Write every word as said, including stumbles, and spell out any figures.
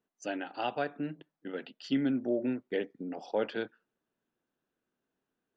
Seine Arbeiten über die Kiemenbogen gelten noch heute.